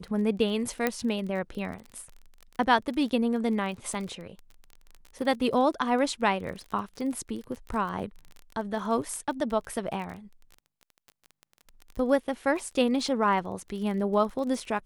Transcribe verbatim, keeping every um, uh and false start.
when the Danes first made their appearance, about the beginning of the ninth century, so that the old Irish writers often speak with pride of the hosts of the books of Erin. But with the first Danish arrivals began the woeful destruction